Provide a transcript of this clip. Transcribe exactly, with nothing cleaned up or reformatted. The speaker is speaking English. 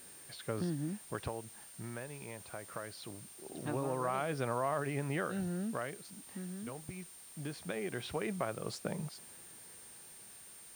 It's because mm-hmm. we're told many antichrists w- will arise and are already in the earth, mm-hmm. right? Mm-hmm. Don't be dismayed or swayed by those things.